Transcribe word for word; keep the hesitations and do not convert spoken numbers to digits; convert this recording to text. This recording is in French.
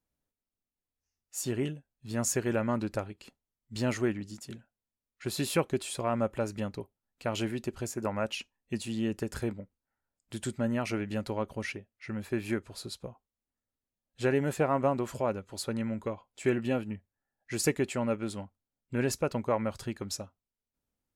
Cyril vient serrer la main de Tariq. « Bien joué, lui dit-il. Je suis sûr que tu seras à ma place bientôt, car j'ai vu tes précédents matchs et tu y étais très bon. De toute manière, je vais bientôt raccrocher. Je me fais vieux pour ce sport. J'allais me faire un bain d'eau froide pour soigner mon corps. Tu es le bienvenu. Je sais que tu en as besoin. Ne laisse pas ton corps meurtri comme ça. »